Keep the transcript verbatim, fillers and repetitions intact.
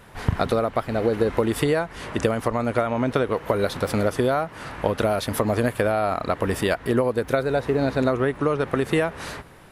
a toda la página web de policía y te va informando en cada momento de cuál es la situación de la ciudad, otras informaciones que da la policía. Y luego detrás de las sirenas en los vehículos de policía